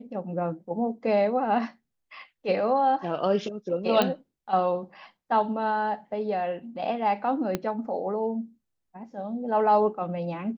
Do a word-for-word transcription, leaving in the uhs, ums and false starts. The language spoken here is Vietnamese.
Chồng gần cũng ok quá ha. Kiểu ờ, Trời ơi siêu sướng kiểu luôn. ừ xong ờ, bây giờ đẻ ra có người trông phụ luôn, quá sướng, lâu lâu còn về nhà ăn